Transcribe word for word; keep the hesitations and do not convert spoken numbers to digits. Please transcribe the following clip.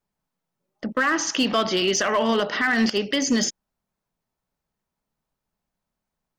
The Brasky bodies are all apparently business